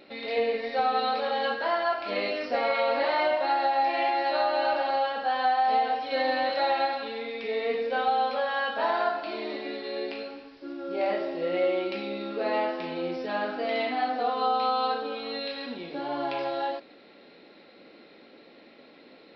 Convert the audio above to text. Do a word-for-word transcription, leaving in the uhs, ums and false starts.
It's all about you. It's all about, it's all about you. It's all about you. Yesterday you asked me something I thought you knew.